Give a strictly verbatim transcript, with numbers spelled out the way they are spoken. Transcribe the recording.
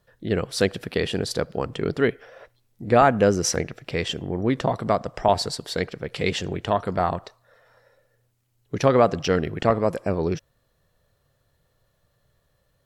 You know, sanctification is step one, two, and three. God does the sanctification. When we talk about the process of sanctification, we talk about we talk about the journey. We talk about the evolution.